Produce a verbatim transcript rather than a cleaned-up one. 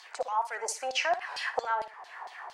to offer this feature, allowing